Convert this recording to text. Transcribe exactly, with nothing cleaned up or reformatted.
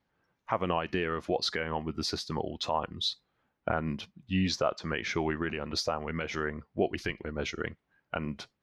have an idea of what's going on with the system at all times, and use that to make sure we really understand we're measuring what we think we're measuring, and